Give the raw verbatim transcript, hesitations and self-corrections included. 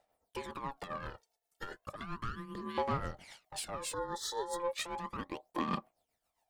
ということだったら、この番組は少々シーズン中だからといって